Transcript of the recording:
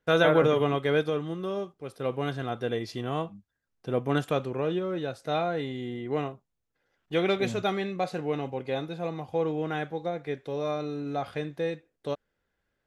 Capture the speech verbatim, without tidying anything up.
estás de Claro, acuerdo con lo que ve todo el mundo, pues te lo pones en la tele y si no, te lo pones tú a tu rollo y ya está. Y bueno, yo creo que eso sí, también va a ser bueno porque antes a lo mejor hubo una época que toda la gente